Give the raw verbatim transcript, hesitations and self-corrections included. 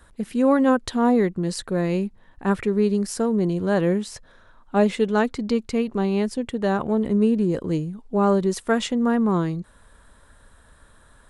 If you are not tired, Miss Grey, after reading so many letters, I should like to dictate my answer to that one immediately, while it is fresh in my mind.